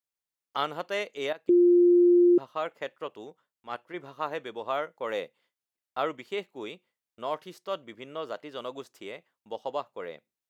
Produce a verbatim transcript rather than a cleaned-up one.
আনহাতে এয়া ভাষাৰ ক্ষেত্ৰতো মাতৃভাষাহে ব্যৱহাৰ কৰে আৰু বিশেষকৈ নৰ্থ ইষ্টত বিভিন্ন জাতি জনগোষ্ঠীয়ে বসবাস কৰে।